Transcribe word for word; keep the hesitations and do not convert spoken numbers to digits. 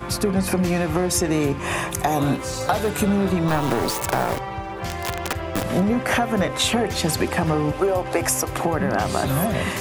Students from the university and other community members. Uh, New Covenant Church has become a real big supporter of us.